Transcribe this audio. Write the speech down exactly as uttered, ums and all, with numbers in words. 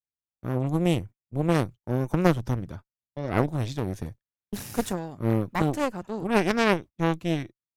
어, 울금이 몸에 어, 겁나 좋답니다. 어, 알고 계시죠, 요새? 그쵸. 어, 그, 마트에 가도 우리 옛날에 저기